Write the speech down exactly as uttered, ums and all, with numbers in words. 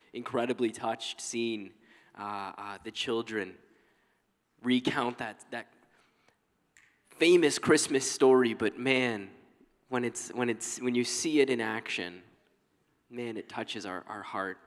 incredibly touched seeing uh, uh, the children recount that, that famous Christmas story, but man, when it's when it's when you see it in action, man, it touches our, our heart.